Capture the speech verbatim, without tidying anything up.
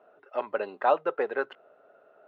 amb brancal de pedra